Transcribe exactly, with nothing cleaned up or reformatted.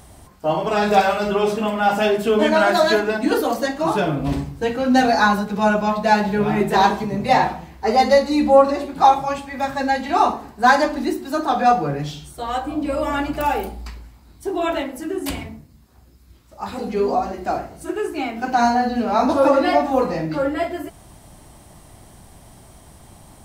Vamos brancar na droga que não nasce aí chuva na esquerda. Io so secco. Secondare az to bara baş dajlo ve zarkinin diye. اگر دیدی بردش به کار خوش بی وقت نجرا زاده پلیس بزا تا بیا برش ساعت اینجا آنی تای چه بردم چه دزیم آخر جو آنی تای چه دزیم خطا ندونم اما کلی ما بردم کلی دزیم